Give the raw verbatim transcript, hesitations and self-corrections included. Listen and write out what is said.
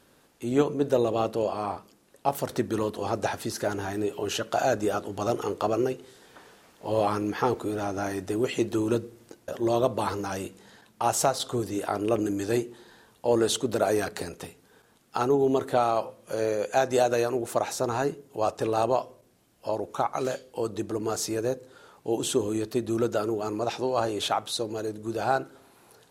iyo midda labaad oo ah afartii bilood oo hadda xafiiskaan haynay oo shaqo aad iyo aad u badan aan qabanay oo aan maxaan ku iraahdaa de wixii dawlad looga baahnay asaaskoodii aan la nimiday oo la isku dar ayaa keentay anigu markaa aad iyo aad ayaan ugu faraxsanahay waa tilaabo oo rukac leh oo diblomaasiyadeed oo u soo hoyatay dawladda anigu aan madaxda u ahay shacabka Soomaaliyeed guud ahaan